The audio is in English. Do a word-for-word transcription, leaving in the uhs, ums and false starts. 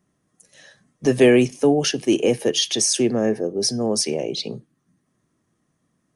The very thought of the effort to swim over was nauseating.